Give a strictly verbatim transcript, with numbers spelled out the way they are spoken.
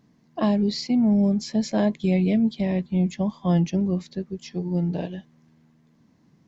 عروسیمون سه ساعت گریه میکردیم چون خانجون گفته بود شگون داره.